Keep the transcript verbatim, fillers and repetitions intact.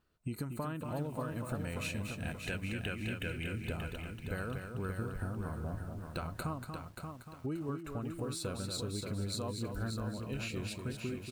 You can, you find, can find all of our information, information at w w w dot bear river paranormal dot com. We work twenty-four seven so we can resolve your paranormal issues quickly